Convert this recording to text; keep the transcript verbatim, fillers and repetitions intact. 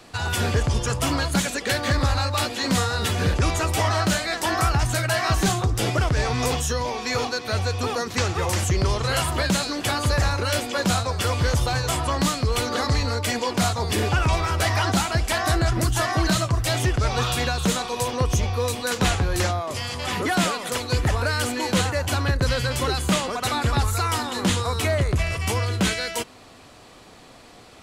Escuchas tus mensajes y que queman al Batman. Luchas por el reggae contra la segregación, pero veo mucho odio detrás de tu canción. Y aún si no respetas nunca serás respetado. Creo que estás tomando el camino equivocado. A la hora de cantar hay que tener mucho cuidado, porque sirve de inspiración a todos los chicos del barrio. Ya, ya, transmito directamente desde el corazón para Barbasán. Ok.